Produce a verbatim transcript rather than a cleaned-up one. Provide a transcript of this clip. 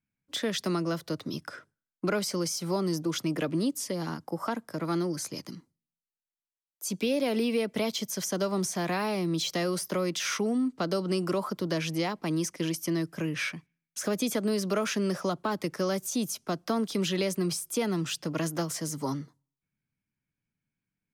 Лучшее, что могла в тот миг. Бросилась вон из душной гробницы, а кухарка рванула следом. Теперь Оливия прячется в садовом сарае, мечтая устроить шум, подобный грохоту дождя по низкой жестяной крыше. Схватить одну из брошенных лопат и колотить по тонким железным стенам, чтобы раздался звон.